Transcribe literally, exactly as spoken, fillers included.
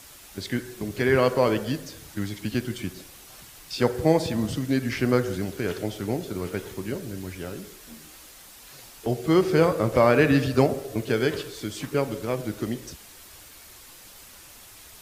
Parce que, donc, quel est le rapport avec Git? Je vais vous expliquer tout de suite. Si on reprend, si vous vous souvenez du schéma que je vous ai montré il y a trente secondes, ça ne devrait pas être trop dur, mais moi j'y arrive. On peut faire un parallèle évident donc avec ce superbe graphe de commit.